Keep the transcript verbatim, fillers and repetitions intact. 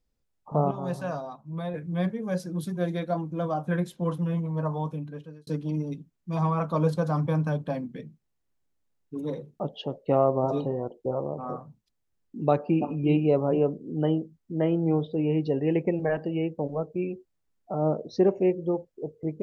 हाँ मतलब हाँ वैसा हाँ। मैं मैं भी वैसे उसी तरीके का, मतलब एथलेटिक स्पोर्ट्स में भी मेरा बहुत इंटरेस्ट है। जैसे कि मैं हमारा कॉलेज का चैंपियन था एक टाइम पे। ठीक है। अच्छा, क्या बात जी। है यार, क्या बात है। हाँ। बाकी बाकी यही है भाई, अब नई नई न्यूज़ तो यही चल रही है, लेकिन मैं तो यही कहूँगा कि अ, सिर्फ एक जो क्रिकेट